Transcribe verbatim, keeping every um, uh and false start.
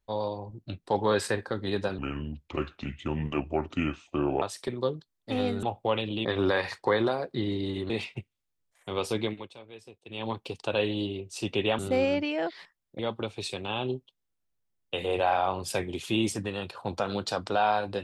o un poco de cerca, ¿qué tal? También practiqué un deporte y fue Básquetbol. En, En, vamos a jugar en, li- en la escuela y me, me pasó que muchas veces teníamos que estar ahí, si queríamos serio, iba profesional, era un sacrificio, tenían que juntar mucha plata,